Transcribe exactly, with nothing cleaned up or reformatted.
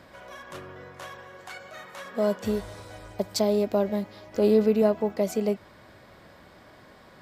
बहुत ही अच्छा ये पावर बैंक। तो ये वीडियो आपको कैसी लगी